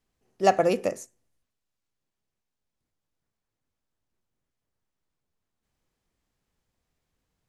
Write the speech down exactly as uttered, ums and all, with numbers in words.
¿La perdiste?